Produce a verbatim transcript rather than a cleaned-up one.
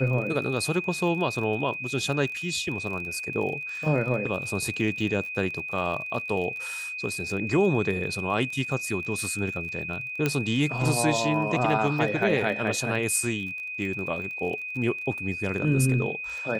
はい。だから、なんかそれこそ、まあ、その、まあ、もちろん社内 ピーシー もそうなんですけど、はいはい。例えばそのセキュリティであったりとか、あと、そうですね、その業務でその アイティー 活用をどう進めるかみたいな、いわゆるその ディーエックス 推進的なああ、文脈で、はいはいはいあの、社内 はいはい。エスイー っていうのが結構み多く見受けられたんですけど、はい